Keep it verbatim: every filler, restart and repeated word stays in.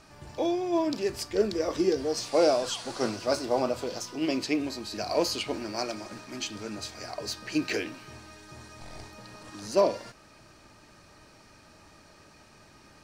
Und jetzt können wir auch hier das Feuer ausspucken. Ich weiß nicht, warum man dafür erst Unmengen trinken muss, um es wieder auszuspucken. Normale Menschen würden das Feuer auspinkeln. So.